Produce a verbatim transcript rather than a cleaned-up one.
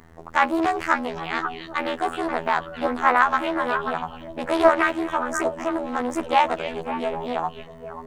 การที่นั่งทำอย่างเงี้ยอันนี้ก็คือเหมือนแบบโยนภาระมาให้มึงอย่างนี้หรอหรือก็โยนหน้าที่ความรู้สึกให้มึงมารู้สึกแย่กับตัวเองอยู่คนเดียวอย่างนี้หรอ